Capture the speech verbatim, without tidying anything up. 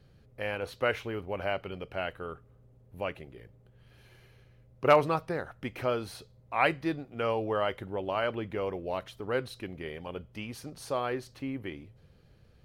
and especially with what happened in the Packer-Viking game. But I was not there because I didn't know where I could reliably go to watch the Redskin game on a decent-sized T V